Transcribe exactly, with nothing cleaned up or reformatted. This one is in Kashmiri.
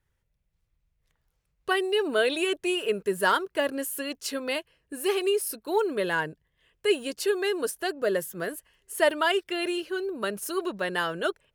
پننہ مٲلیٲتی انتظام کرنہٕ سۭتۍ چھ مےٚ ذہنی سکون میلان تہٕ یہ چھ مےٚ مستقبلس منٛز سرمایہ کٲری ہنٛد منصوبہٕ بناونک